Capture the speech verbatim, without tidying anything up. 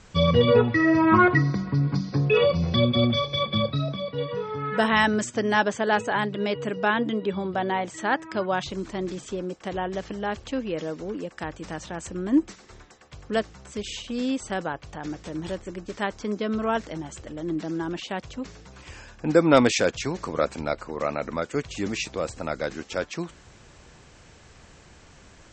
በ25 እና በ31 ሜትር ባንድ እንዲሁም በናይል ሳት ከዋሽንግተን ዲሲ የሚተላለፍላችሁ የረቡዕ የካቲት አስራ ስምንት ሁለት ሺህ ሰባት ዓመተ ምህረት ዝግጅታችን ጀምሯል። ጤና ይስጥልን። እንደምናመሻችሁ እንደምናመሻችሁ ክቡራትና ክቡራን አድማጮች፣ የምሽቱ አስተናጋጆቻችሁ